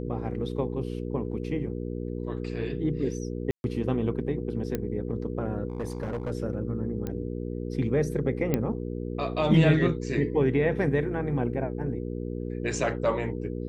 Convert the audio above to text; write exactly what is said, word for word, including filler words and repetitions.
bajar los cocos con cuchillo. Ok. Y pues el cuchillo también, lo que te digo, pues me serviría pronto para pescar o cazar algún animal silvestre pequeño, ¿no? A, a mí y algo, me, sí. me podría defender un animal grande. Exactamente.